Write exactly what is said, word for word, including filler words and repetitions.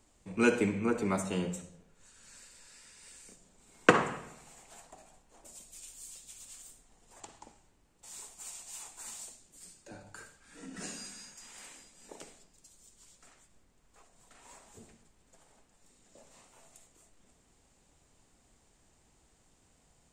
Letím, letím na stenec. Tak.